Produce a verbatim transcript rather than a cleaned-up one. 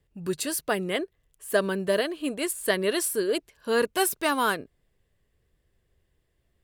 بہٕ چھس پننین سمندرن ہنٛدس سنیر سۭتۍ حیرتس پیوان۔